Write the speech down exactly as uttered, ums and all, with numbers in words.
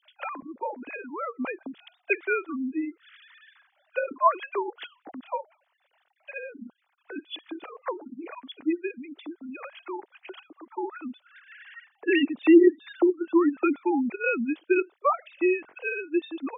Oh man, where I've made some stickers and the uh, ice stalks on top. Um, it's just as I want the arms to be a bit meatier than the ice stalks, just for proportions. And you can see it's sort of already so formed. Um, this bit at the back here, uh, this is not